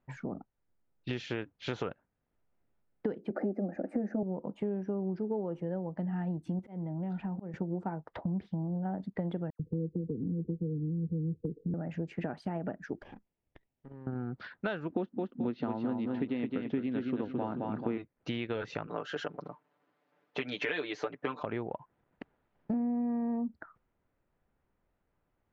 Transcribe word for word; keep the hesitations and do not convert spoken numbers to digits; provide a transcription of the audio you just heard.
说了。及时止损。对，就可以这么说，就是说我就是说，如果我觉得我跟他已经在能量上或者是无法同频了，就跟这本书对对，因为就是我们用手听这本书去找下一本书看。嗯，那如果我我想问你推荐一本最近的书的话，你会第一个想到的是什么呢？就你觉得有意思，你不用考虑我。嗯，